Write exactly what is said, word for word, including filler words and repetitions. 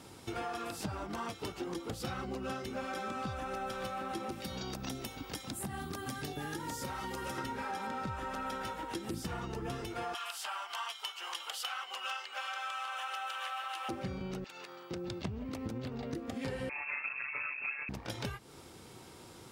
Sama koto samulanga, samulanga, samulanga, samulanga, sama koto samulanga.